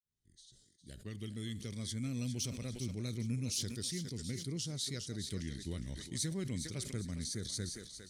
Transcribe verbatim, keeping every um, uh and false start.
De acuerdo al medio internacional, ambos aparatos volaron unos setecientos metros hacia territorio lituano y se fueron tras permanecer cerca